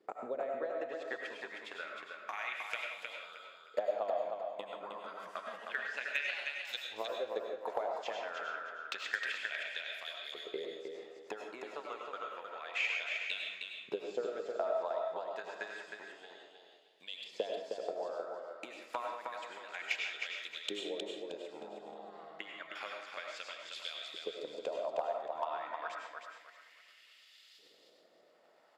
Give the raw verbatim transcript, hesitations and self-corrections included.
Uh, when I read the descriptions of each of them, I felt at home in the world. There's like this part of the question or description that I identified with is there is a little bit of a why should I in the service of like, well, does this make sense, or is following this rule actually the right thing to do, or is this rule being imposed by someone whose values systems don't align with mine, or